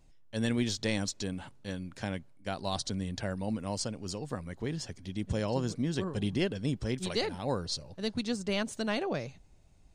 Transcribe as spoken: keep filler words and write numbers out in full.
And then we just danced and and kind of got lost in the entire moment. And all of a sudden it was over. I'm like, wait a second, did he play all of his music? But he did. I think he played for he like did. an hour or so. I think we just danced the night away.